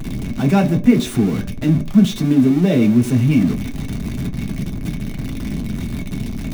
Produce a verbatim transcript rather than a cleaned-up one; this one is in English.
I got the pitchfork and punched him in the leg with the handle.